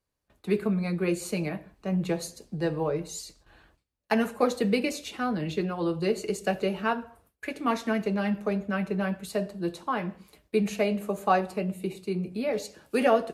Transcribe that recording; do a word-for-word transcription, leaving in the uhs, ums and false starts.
to becoming a great singer than just the voice. And of course, the biggest challenge in all of this is that they have pretty much ninety-nine point nine nine percent of the time been trained for five, ten, fifteen years without